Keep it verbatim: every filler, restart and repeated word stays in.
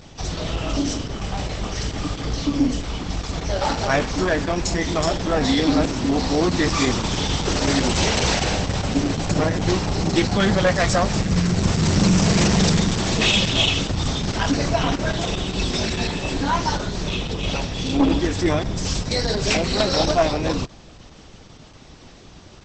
ফাইভটো একদম ফেক নহয়, পুৰা ৰিয়েল হয়, বহুত টেষ্টি এইটো। সেইটো ডিপ কৰি পেলাই খাই চাওঁ। বহুত টেষ্টি হয়, পুৰা গম পায় মানে